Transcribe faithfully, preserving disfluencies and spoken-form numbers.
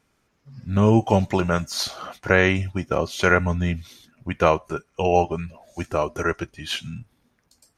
No compliments, pray without ceremony, without the organ, without repetition.